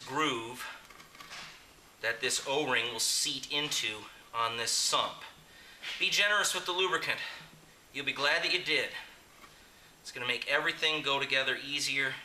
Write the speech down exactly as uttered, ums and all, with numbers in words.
groove that this O-ring will seat into on this sump. Be generous with the lubricant. You'll be glad that you did. It's going to make everything go together easier